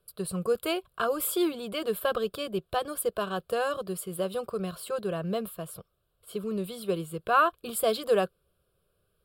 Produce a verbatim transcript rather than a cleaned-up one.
de son côté, a aussi eu l'idée de fabriquer des panneaux séparateurs de ses avions commerciaux de la même façon. Si vous ne visualisez pas, il s'agit de la